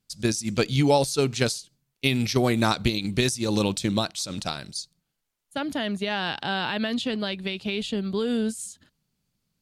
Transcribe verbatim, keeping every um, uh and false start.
busy, but you also just enjoy not being busy a little too much sometimes. Sometimes, yeah. Uh, I mentioned like vacation blues.